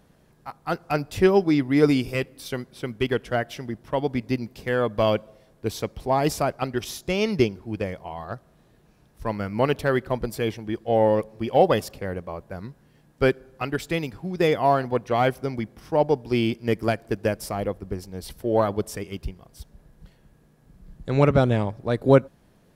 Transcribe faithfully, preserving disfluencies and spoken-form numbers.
Uh, until we really hit some, some bigger traction, we probably didn't care about the supply side, understanding who they are. From a monetary compensation, we, all, we always cared about them. But understanding who they are and what drives them, we probably neglected that side of the business for, I would say, eighteen months. And what about now? Like, what,